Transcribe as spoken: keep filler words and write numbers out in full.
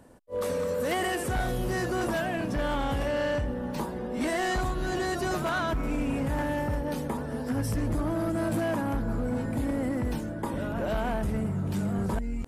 तेरे संग गुजर जाए ये उम्र जो बाकी है, हंस दो नजर आँखों के काहे